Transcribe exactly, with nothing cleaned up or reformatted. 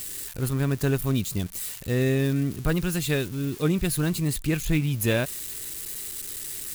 rozmawiamy telefonicznie. Panie prezesie, Olimpia Sulęcin jest w pierwszej lidze.